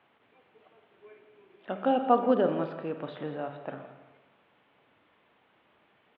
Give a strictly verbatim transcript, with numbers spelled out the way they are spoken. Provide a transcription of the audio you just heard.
какая погода в москве послезавтра?